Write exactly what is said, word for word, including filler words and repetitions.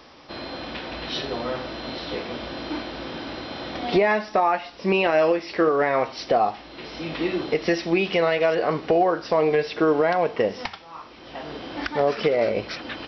Yeah, Stosh, it's me. I always screw around with stuff. Yes, you do. It's this week and I got I'm bored, so I'm gonna screw around with this. Okay.